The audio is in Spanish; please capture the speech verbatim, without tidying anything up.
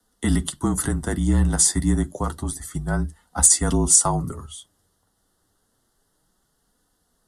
El equipo enfrentaría en la serie de cuartos de final a Seattle Sounders.